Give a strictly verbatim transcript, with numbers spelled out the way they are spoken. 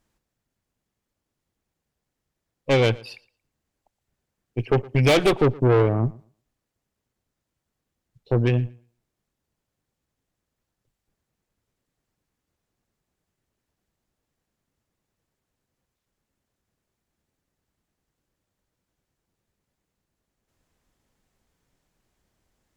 Evet. E, çok güzel de kokuyor ya. Tabii.